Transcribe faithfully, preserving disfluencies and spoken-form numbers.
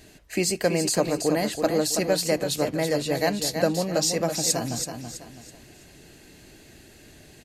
Físicament se'l reconeix per les seves lletres vermelles gegants damunt la seva façana.